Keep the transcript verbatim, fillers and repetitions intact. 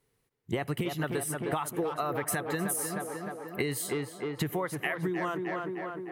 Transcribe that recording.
The application of this gospel of acceptance is to force everyone